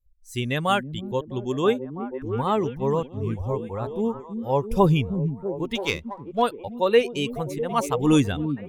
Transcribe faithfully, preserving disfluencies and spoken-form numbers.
চিনেমাৰ টিকট ল'বলৈ তোমাৰ ওপৰত নিৰ্ভৰ কৰাটো অৰ্থহীন, গতিকে মই অকলেই এইখন চিনেমা চাবলৈ যাম।